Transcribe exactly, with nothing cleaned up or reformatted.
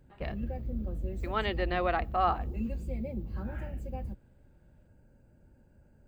She wanted to know what I thought.